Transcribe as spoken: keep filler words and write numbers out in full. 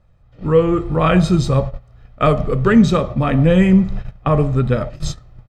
rises up, uh, brings up my name out of the depths.